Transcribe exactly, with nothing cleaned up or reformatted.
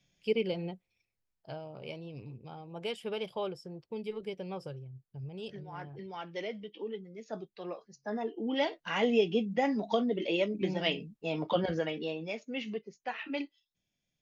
تفكيري، لان آه يعني ما ما جاش في بالي خالص ان تكون دي وجهة النظر، يعني فاهماني المعد... ان المعدلات بتقول ان نسب الطلاق في السنه الاولى عاليه جدا مقارنه بالايام مم. بزمان، يعني مقارنه بزمان، يعني الناس مش بتستحمل